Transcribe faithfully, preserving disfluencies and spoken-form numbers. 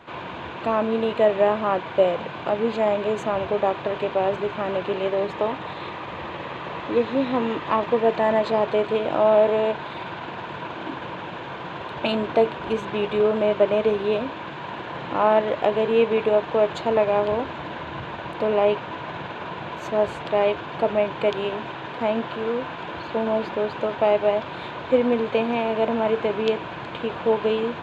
काम ही नहीं कर रहा हाथ पैर। अभी जाएंगे शाम को डॉक्टर के पास दिखाने के लिए दोस्तों। यही हम आपको बताना चाहते थे और इन तक इस वीडियो में बने रहिए। और अगर ये वीडियो आपको अच्छा लगा हो तो लाइक, सब्सक्राइब, कमेंट करिए। थैंक यू सो मच दोस्तों। Bye bye. फिर मिलते हैं अगर हमारी तबीयत ठीक हो गई